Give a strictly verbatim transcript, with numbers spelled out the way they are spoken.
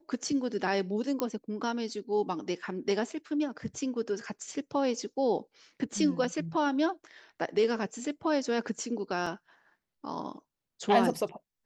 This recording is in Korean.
그 친구도 나의 모든 것에 공감해주고, 막 내 감, 내가 슬프면 그 친구도 같이 슬퍼해주고, 그 친구가 음, 음. 슬퍼하면 나- 내가 같이 슬퍼해줘야 그 친구가, 어, 안 좋아하지. 섭섭하.